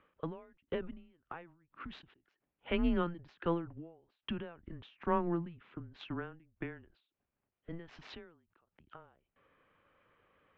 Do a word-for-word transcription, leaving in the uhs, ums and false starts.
A large ebony and ivory crucifix hanging on the discolored wall stood out in strong relief from the surrounding bareness, and necessarily caught the eye.